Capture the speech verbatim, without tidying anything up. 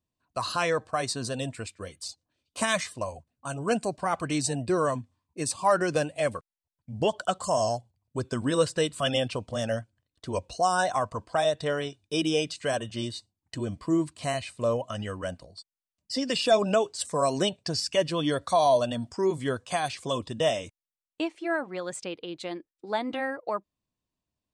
the higher prices and interest rates. Cash flow on rental properties in Durham is harder than ever. Book a call with the Real Estate Financial Planner to apply our proprietary eighty-eight strategies to improve cash flow on your rentals. See the show notes for a link to schedule your call and improve your cash flow today. If you're a real estate agent, lender, or